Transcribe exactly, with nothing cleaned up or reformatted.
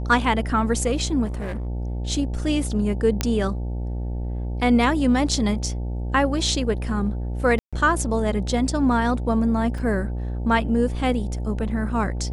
I had a conversation with her. She pleased me a good deal. And now you mention it, I wish she would come, for it is possible that a gentle, mild woman like her might move Hetty to open her heart.